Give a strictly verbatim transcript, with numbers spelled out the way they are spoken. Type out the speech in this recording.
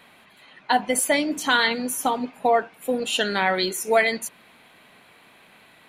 At the same time, some court functionaries weren't